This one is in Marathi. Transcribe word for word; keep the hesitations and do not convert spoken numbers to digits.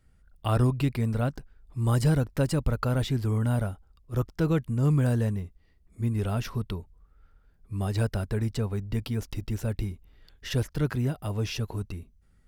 आरोग्य केंद्रात माझ्या रक्ताच्या प्रकाराशी जुळणारा रक्तगट न मिळाल्याने मी निराश होतो. माझ्या तातडीच्या वैद्यकीय स्थितीसाठी शस्त्रक्रिया आवश्यक होती.